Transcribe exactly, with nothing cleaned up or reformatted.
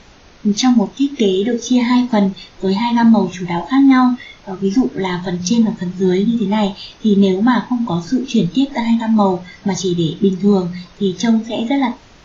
Trong một thiết kế được chia hai phần với hai gam màu chủ đạo khác nhau, ví dụ là phần trên và phần dưới như thế này, thì nếu mà không có sự chuyển tiếp giữa hai gam màu mà chỉ để bình thường thì trông sẽ rất là